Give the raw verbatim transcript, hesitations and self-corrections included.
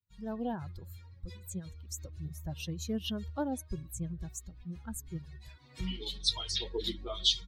dla laureatów, policjantki w stopniu starszej sierżant oraz policjanta w stopniu aspiranta. Miło więc Państwa powitać